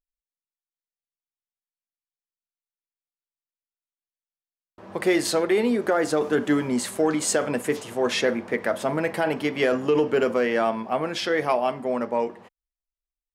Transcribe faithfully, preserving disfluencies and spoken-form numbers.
Okay, so to any of you guys out there doing these forty-seven to fifty-four Chevy pickups, I'm going to kind of give you a little bit of a, um, I'm going to show you how I'm going about